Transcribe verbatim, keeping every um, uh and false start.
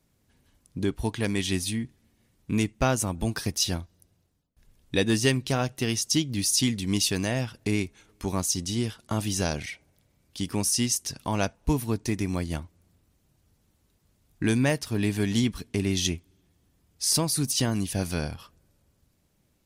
de proclamer Jésus n'est pas un bon chrétien. La deuxième caractéristique du style du missionnaire est, pour ainsi dire, un visage, qui consiste en la pauvreté des moyens. Le maître les veut libres et légers, sans soutien ni faveur.